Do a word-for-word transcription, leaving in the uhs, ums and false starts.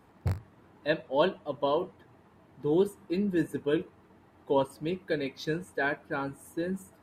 am all about those invisible cosmic connections that transcend